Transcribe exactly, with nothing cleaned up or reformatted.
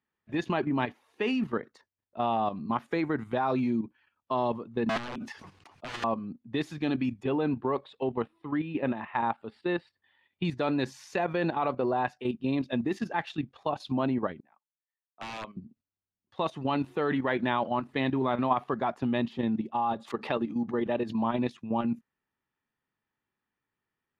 This might be my favorite, um, my favorite value of the night. Um, this is going to be Dillon Brooks over three and a half assists. He's done this seven out of the last eight games, and this is actually plus money right now. Um, plus one thirty right now on FanDuel. I know I forgot to mention the odds for Kelly Oubre. That is minus one.